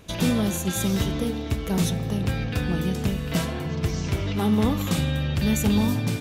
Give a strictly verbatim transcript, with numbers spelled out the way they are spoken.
因為是聖潔的、救贖的、唯一的。那麼，那什麼？